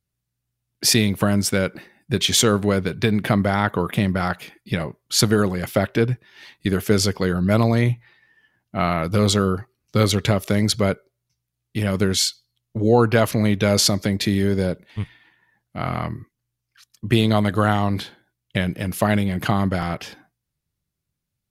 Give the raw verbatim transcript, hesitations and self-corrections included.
seeing friends that that you served with that didn't come back or came back, you know, severely affected, either physically or mentally. Uh, those are, those are tough things, but you know, there's war definitely does something to you that, um, being on the ground and, and fighting in combat